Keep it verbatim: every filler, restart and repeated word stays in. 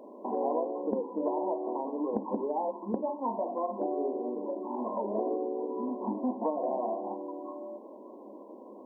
You don't have that problem.